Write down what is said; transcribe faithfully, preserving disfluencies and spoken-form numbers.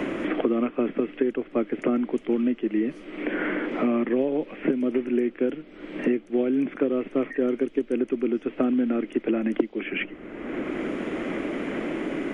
खुदा न खास्ता स्टेट ऑफ पाकिस्तान को तोड़ने के लिए रॉ से मदद लेकर एक वायलेंस का रास्ता अख्तियार करके पहले तो बलूचिस्तान में नारकी फैलाने की कोशिश की।